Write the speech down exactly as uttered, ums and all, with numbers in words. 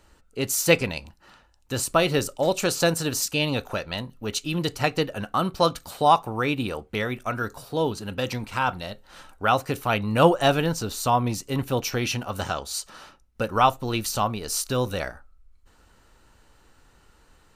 It's sickening. Despite his ultra-sensitive scanning equipment, which even detected an unplugged clock radio buried under clothes in a bedroom cabinet, Ralph could find no evidence of Sommy's infiltration of the house. But Ralph believes Sommy is still there.